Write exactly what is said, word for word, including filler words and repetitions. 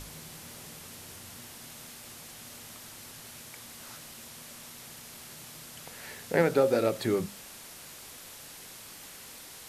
I'm going to dub that up to a